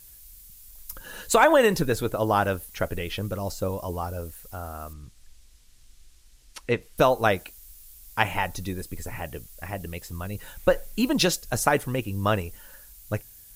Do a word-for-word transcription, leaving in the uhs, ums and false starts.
So I went into this with a lot of trepidation, but also a lot of, um, it felt like I had to do this because I had to, I had to make some money. But even just aside from making money, like